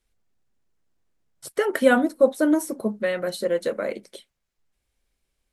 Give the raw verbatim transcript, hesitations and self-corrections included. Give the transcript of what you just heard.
Cidden kıyamet kopsa nasıl kopmaya başlar acaba ilk?